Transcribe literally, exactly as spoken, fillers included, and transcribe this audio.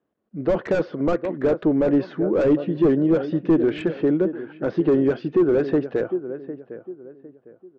Dorcas McGatto-Malessou a étudié à l'université de Sheffield ainsi qu'à l'université de Leicester.